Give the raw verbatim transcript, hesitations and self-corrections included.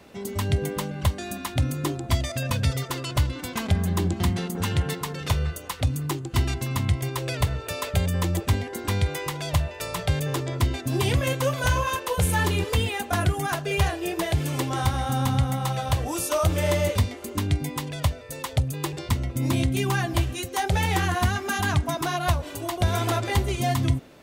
Nikiwa nikitembea mara kwa mara